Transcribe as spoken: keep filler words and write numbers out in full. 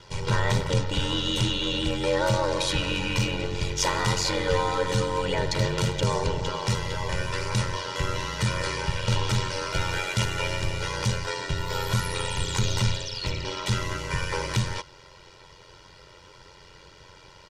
满天地柳絮，沙石落入了城中。